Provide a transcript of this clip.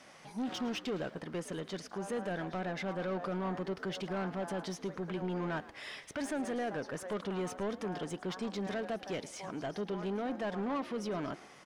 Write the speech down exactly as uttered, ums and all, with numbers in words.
Nici nu știu dacă trebuie să le cer scuze, dar îmi pare așa de rău că nu am putut câștiga în fața acestui public minunat. Sper să înțeleagă că sportul e sport, într-o zi câștigi, într-alta pierzi. Am dat totul din noi, dar nu a fost ziua noastră.